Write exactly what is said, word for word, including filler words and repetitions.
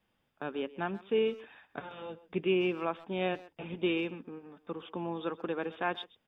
Vietnamci, kdy vlastně tehdy v průzkumu z roku devadesát